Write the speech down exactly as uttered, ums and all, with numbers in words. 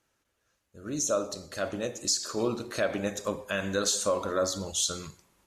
The resulting cabinet is called the Cabinet of Anders Fogh Rasmussen.